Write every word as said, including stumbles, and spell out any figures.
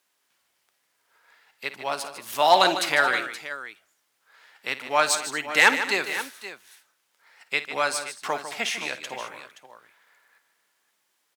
It was voluntary. It was redemptive. It was propitiatory.